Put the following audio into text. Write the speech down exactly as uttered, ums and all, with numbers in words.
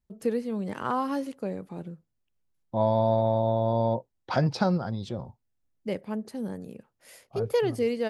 들으시면 그냥 아 하실 거예요, 바로. 어, 반찬 아니죠? 네, 반찬 아니에요. 힌트를 반찬. 드리자면